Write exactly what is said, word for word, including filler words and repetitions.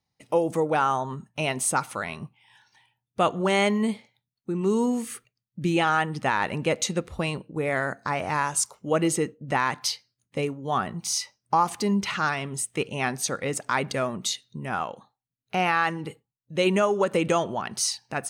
overwhelm and suffering. But when we move beyond that and get to the point where I ask, what is it that they want? Oftentimes the answer is, I don't know. And they know what they don't want. That's